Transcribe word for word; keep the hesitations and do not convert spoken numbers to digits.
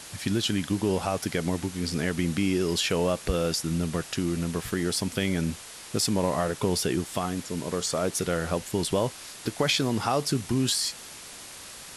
If you literally Google how to get more bookings on Airbnb, it'll show up as the number two or number three or something. And there's some other articles that you'll find on other sites that are helpful as well. The question on how to boost